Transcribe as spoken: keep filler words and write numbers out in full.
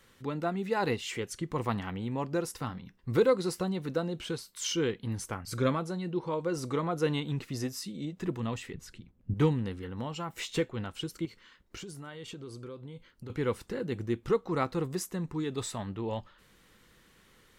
błędami wiary, świecki porwaniami i morderstwami. Wyrok zostanie wydany przez trzy instancje: Zgromadzenie Duchowe, Zgromadzenie Inkwizycji i Trybunał Świecki. Dumny wielmoża, wściekły na wszystkich, przyznaje się do zbrodni dopiero wtedy, gdy prokurator występuje do sądu o